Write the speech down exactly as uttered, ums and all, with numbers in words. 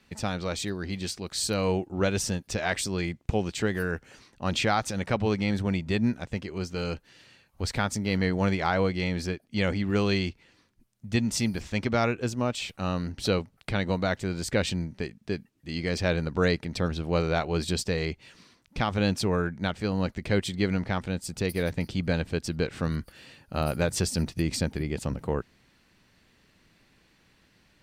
times last year where he just looked so reticent to actually pull the trigger on shots. And a couple of the games when he didn't, I think it was the Wisconsin game, maybe one of the Iowa games, that, you know, he really didn't seem to think about it as much. Um, so kind of going back to the discussion that, that, that you guys had in the break in terms of whether that was just a confidence or not feeling like the coach had given him confidence to take it, I think he benefits a bit from uh, that system to the extent that he gets on the court.